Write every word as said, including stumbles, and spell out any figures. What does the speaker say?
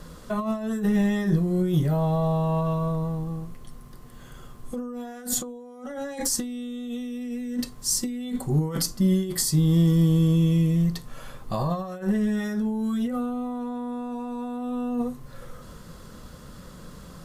Alleluia. Resurrexit, sicut dixit. Alleluia.